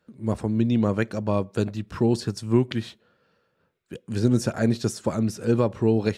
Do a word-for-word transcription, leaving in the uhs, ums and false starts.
mal vom Mini mal weg, aber wenn die Pros jetzt wirklich, wir, wir sind uns ja einig, dass vor allem das elfer Pro recht